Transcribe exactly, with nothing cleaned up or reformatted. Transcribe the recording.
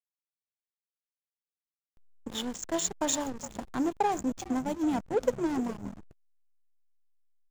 джой скажи пожалуйста а на праздничек на два дня будет моя мама